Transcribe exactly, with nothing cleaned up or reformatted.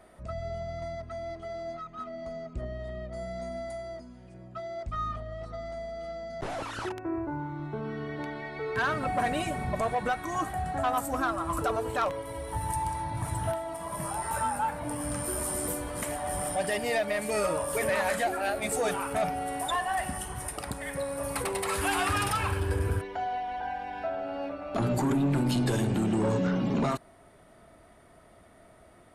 Ang lepas ni apa-apa berlaku, hang afu hang aku tak mau tahu. Macam ni lah member, kau nak ajak uh, main phone. Aku rindu kita yang dulu.